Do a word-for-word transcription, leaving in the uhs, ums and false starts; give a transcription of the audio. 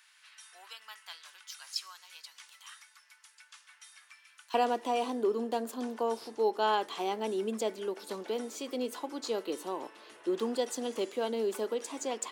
오백만 달러를 추가 지원할 예정입니다. 파라마타의 한 노동당 선거 후보가 다양한 이민자들로 구성된 시드니 서부 지역에서 노동자층을 대표하는 의석을 차지할